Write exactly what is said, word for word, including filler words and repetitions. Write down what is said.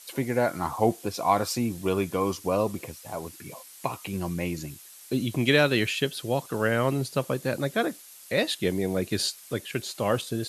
figured out, and I hope this Odyssey really goes well because that would be fucking amazing. But you can get out of your ships, walk around and stuff like that. And I gotta ask you, I mean, like, is like should Star Citizen